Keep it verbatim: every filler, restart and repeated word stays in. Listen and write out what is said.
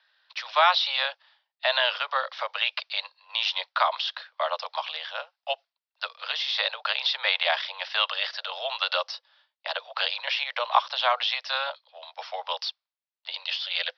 Tjoevasië en een rubberfabriek in Nizhnekamsk, waar dat ook mag liggen. Op de Russische en Oekraïnse media gingen veel berichten de ronde dat ja, de Oekraïners hier dan achter zouden zitten om bijvoorbeeld de industriële